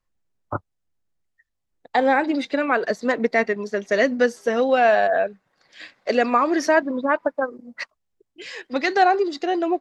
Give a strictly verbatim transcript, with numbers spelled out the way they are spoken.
انا عندي مشكله مع الاسماء بتاعه المسلسلات، بس هو لما عمرو سعد مش عارفه كان. بجد انا عندي مشكله ان هم